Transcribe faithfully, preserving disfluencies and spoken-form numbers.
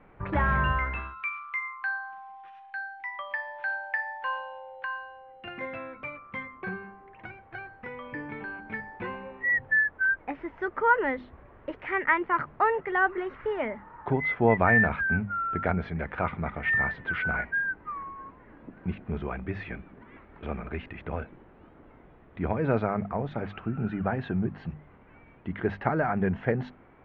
Klar. Es ist so komisch. Ich kann einfach unglaublich viel. Kurz vor Weihnachten begann es in der Krachmacherstraße zu schneien. Nicht nur so ein bisschen, sondern richtig doll. Die Häuser sahen aus, als trügen sie weiße Mützen. Die Kristalle an den Fenstern